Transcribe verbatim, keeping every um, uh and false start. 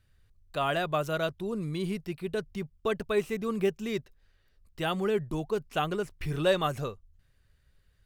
काळ्या बाजारातून मी ही तिकिटं तिप्पट पैसे देऊन घेतलीत, त्यामुळे डोकं चांगलंच फिरलंय माझं.